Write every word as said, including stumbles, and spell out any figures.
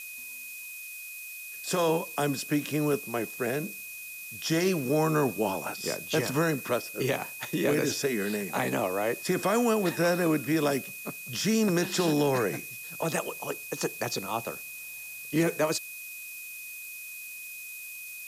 So I'm speaking with my friend, J. Warner Wallace. Yeah, Jim. That's very impressive. Yeah. yeah Way to say your name. I know, right? See, if I went with that, it would be like Jean Mitchell Laurie. oh, that oh, that's, a, that's an author. You know, that was